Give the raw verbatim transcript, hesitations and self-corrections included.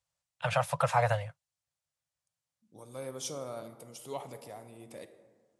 انا مش عارف افكر في حاجه تانية. والله يا باشا انت مش لوحدك يعني،